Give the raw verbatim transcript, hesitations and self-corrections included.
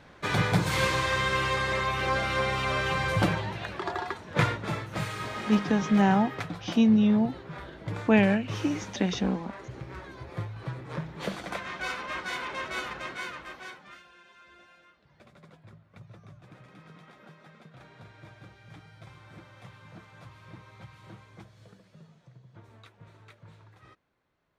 Because now he knew where his treasure was.